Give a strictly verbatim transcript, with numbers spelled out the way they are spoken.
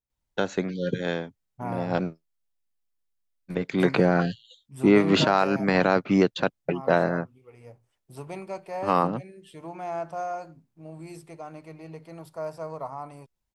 Singer है। नया हाँ। निकल गया जुबिन है। ये जुबिन का विशाल क्या है? मेहरा भी अच्छा हाँ निकलता है। विशाल भी बढ़िया। जुबिन का क्या है, हाँ। जुबिन शुरू में आया था मूवीज के गाने के लिए, लेकिन उसका ऐसा वो रहा नहीं।